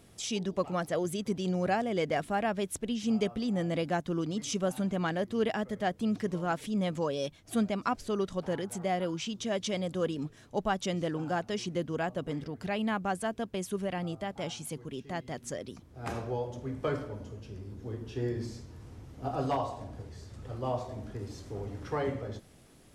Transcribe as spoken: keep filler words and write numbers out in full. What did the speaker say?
Și după cum ați auzit din uralele de afară, aveți sprijin deplin în Regatul Unit și vă suntem alături atâta timp cât va fi nevoie. Suntem absolut hotărâți de a reuși ceea ce ne dorim. O pace îndelungată și de durată pentru Ucraina, bazată pe suveranitatea și securitatea țării.